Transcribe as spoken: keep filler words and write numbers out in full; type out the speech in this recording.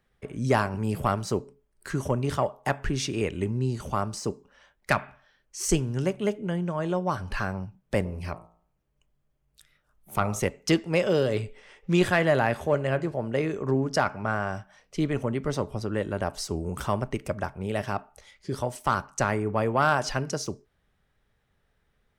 อย่างมีความสุขคือคนที่เขา appreciate หรือมีความสุขกับสิ่งเล็กๆน้อยๆระหว่างทางเป็นครับฟังเสร็จจึกไม่เอ่ยมีใครหลายๆคนนะครับที่ผมได้รู้จักมาที่เป็นคนที่ประสบความสำเร็จระดับสูงเขามาติดกับดักนี้แหละครับคือเขาฝากใจไว้ว่าฉันจะสุข